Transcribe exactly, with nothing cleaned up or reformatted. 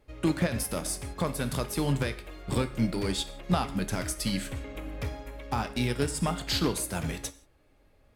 Du kennst das. Konzentration weg, Rücken durch, Nachmittagstief. Aeris macht Schluss damit.